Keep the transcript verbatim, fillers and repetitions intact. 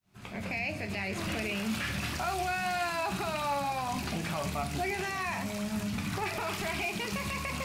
Okay, so Daddy's putting. Oh, whoa! Look at that! Yeah. Right?